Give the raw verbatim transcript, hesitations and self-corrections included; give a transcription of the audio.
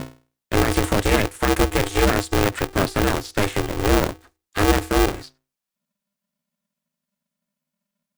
In nineteen forty-eight, Franco gives U S military personnel stationed in Europe and their families